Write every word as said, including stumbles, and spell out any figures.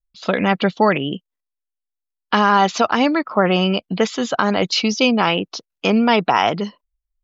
Flirting After forty. Uh, so I am recording. This is on a Tuesday night in my bed.